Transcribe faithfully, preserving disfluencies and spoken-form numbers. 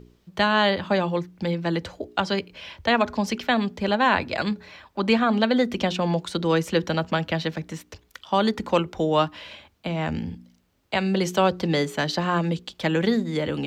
där har jag hållit mig väldigt hårt. Alltså, där har jag varit konsekvent hela vägen. Och det handlar väl lite kanske om också då i slutändan att man kanske faktiskt har lite koll på... Eh, Emily sa till mig så här, så här mycket kalorier